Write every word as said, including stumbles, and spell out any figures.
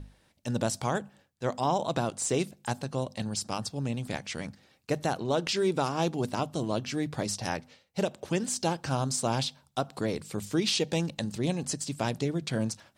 And the best part? They're all about safe, ethical, and responsible manufacturing. Get that luxury vibe without the luxury price tag. Hit up quince.com slash upgrade for free shipping and three sixty-five day returns